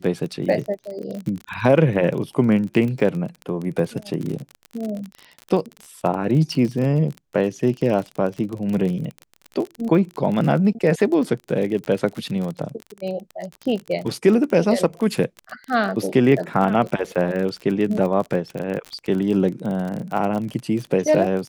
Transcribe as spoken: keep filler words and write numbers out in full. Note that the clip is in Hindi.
पैसा चाहिए। पैसा चाहिए। घर है उसको मेंटेन करना है तो भी पैसा चाहिए। हम्म, तो सारी चीजें पैसे के आसपास ही घूम रही हैं। तो कोई कॉमन आदमी कैसे बोल सकता है कि पैसा कुछ नहीं होता? कुछ नहीं होता है, ठीक है। उसके लिए तो पैसा चलो, सब कुछ है। हाँ तो उसके लिए सब हाँ खाना पैसा है, उसके लिए हम्म, दवा पैसा है, उसके लिए लग, अ, आराम की चीज पैसा चलो है,